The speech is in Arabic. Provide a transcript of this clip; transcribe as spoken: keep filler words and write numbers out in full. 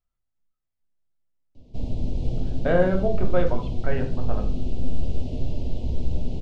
آه، ممكن بقى يبقى مش مكيف مثلا.